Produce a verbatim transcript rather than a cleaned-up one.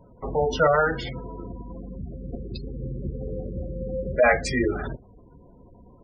Full charge. Back to